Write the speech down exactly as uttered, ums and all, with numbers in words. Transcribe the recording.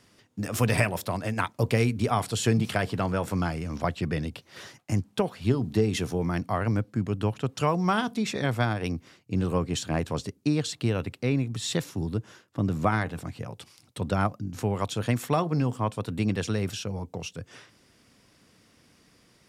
Voor de helft dan. En nou, oké, okay, die Aftersun die krijg je dan wel van mij. Een watje ben ik. En toch hielp deze voor mijn arme puberdochter traumatische ervaring in de drogisterij. Het was de eerste keer dat ik enig besef voelde van de waarde van geld. Tot daarvoor had ze geen flauw benul gehad wat de dingen des levens zo al kosten.